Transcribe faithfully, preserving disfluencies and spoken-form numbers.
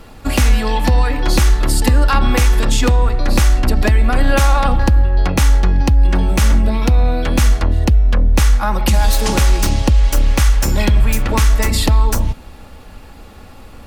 Hear your voice, but still I make the choice to bury my love in the moonlight. I'm a castaway, and reap what they sow.